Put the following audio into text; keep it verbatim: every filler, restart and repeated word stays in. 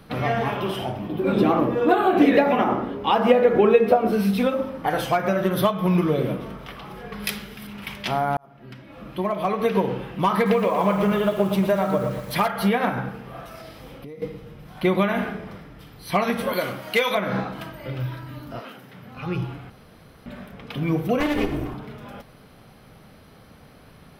তুমি জানো না ঠিক দেখো না আজ একটা গোল্ডেন চান্স এসেছিল একটা শয়তানের জন্য সব ভুন্ডুল হয়ে গেল। তোমরা ভালো থেকো, মাকে বলো আমার জন্য যেন কোন চিন্তা না করে। ছাড়ছি হ্যাঁ। কে ওখানে সাড়া দিচ্ছ কেন? কে ওখানে? আমি। তুমি উপরে